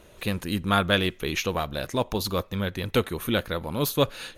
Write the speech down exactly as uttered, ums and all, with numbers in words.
Ként így már belépve is tovább lehet lapozgatni, mert ilyen tök jó fülekre van osztva,